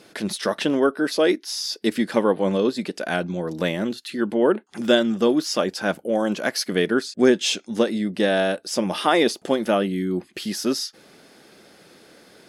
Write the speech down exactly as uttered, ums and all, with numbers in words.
construction worker sites. If you cover up one of those, you get to add more land to your board. Then those sites have orange excavators, which let you get some of the highest point value pieces.